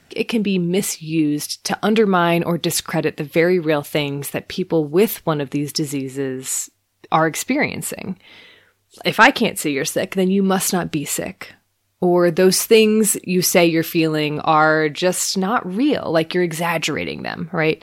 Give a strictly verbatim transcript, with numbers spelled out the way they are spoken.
it can be misused to undermine or discredit the very real things that people with one of these diseases are experiencing. If I can't see you're sick, then you must not be sick. Or those things you say you're feeling are just not real, like you're exaggerating them, right?